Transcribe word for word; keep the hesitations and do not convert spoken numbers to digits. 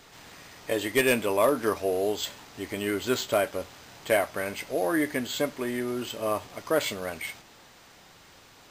As you get into larger holes, you can use this type of tap wrench, or you can simply use uh, a crescent wrench.